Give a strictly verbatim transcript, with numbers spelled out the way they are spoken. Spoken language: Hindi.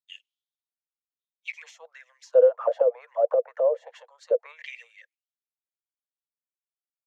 इंग्लिश शुद्ध एवं सरल भाषा में माता पिता और शिक्षकों से अपील की गई है।